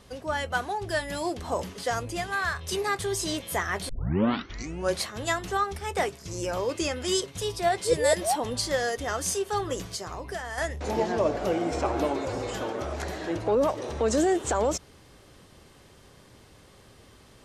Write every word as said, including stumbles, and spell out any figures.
很快把孟耿如捧上天啦！经他出席杂志，因为长洋装开的有点 V， 记者只能从这条细缝里找梗。今天是有刻意少露乳球了，我我就是想说。